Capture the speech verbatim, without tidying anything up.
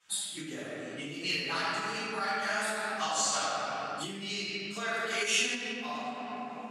You get it. You need a not doing broadcast? I'll stop. You need clarification? I'll